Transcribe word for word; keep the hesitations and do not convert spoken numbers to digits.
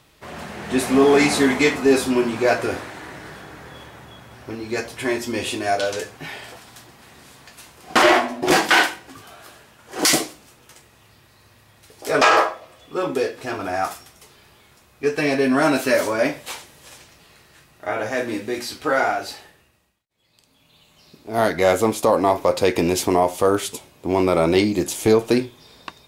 Just a little easier to get to this one when you got the when you got the transmission out of it. It's got a little bit coming out. Good thing I didn't run it that way, or I'd have had me a big surprise. Alright guys, I'm starting off by taking this one off first. The one that I need. It's filthy.